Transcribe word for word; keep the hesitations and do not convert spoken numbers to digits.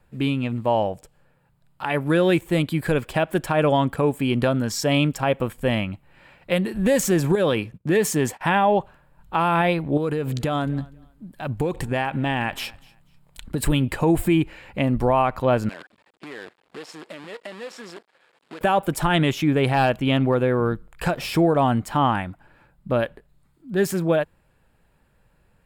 being involved. I really think you could have kept the title on Kofi and done the same type of thing. And this is really, this is how I would have done, booked that match between Kofi and Brock Lesnar. Here, this is, and, and this is without the time issue they had at the end where they were cut short on time. But this is what